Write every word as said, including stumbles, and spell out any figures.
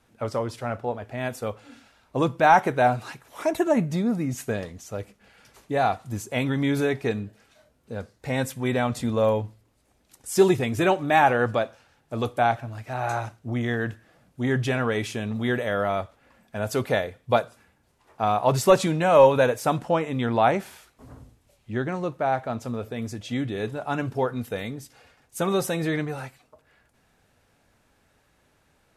I was always trying to pull up my pants. So I look back at that, I'm like, why did I do these things? Like, yeah, this angry music and uh, pants way down too low. Silly things. They don't matter, but I look back and I'm like, ah, weird, weird generation, weird era, and that's okay. But uh, I'll just let you know that at some point in your life, you're going to look back on some of the things that you did, the unimportant things. Some of those things you're going to be like,